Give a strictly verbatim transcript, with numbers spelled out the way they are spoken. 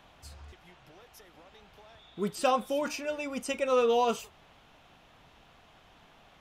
We unfortunately we take another loss.